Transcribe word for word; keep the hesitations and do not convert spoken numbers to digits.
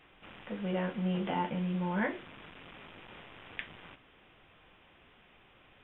because we don't need that anymore.